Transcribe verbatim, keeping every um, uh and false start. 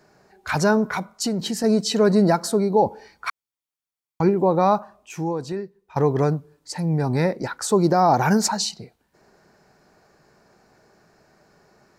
가장 값진 희생이 치러진 약속이고 결과가 주어질 바로 그런 생명의 약속이다라는 사실이에요.